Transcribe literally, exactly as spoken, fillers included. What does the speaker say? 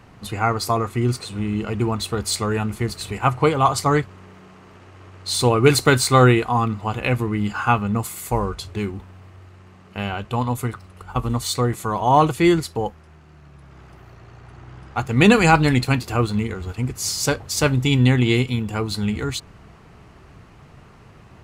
once we harvest all our fields, because we I do want to spread slurry on the fields because we have quite a lot of slurry. So I will spread slurry on whatever we have enough for to do. Uh, I don't know if we have enough slurry for all the fields, but at the minute we have nearly twenty thousand litres. I think it's seventeen, nearly eighteen thousand litres.